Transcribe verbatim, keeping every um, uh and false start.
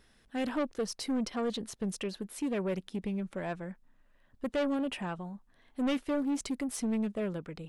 I had hoped those two intelligent spinsters would see their way to keeping him forever, but they want to travel, and they feel he's too consuming of their liberty.